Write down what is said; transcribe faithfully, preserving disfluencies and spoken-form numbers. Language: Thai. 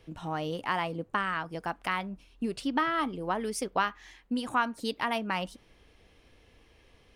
point อะไรหรือเปล่าเกี่ยวกับการอยู่ที่บ้านหรือว่ารู้สึกว่ามีความคิดอะไรไหม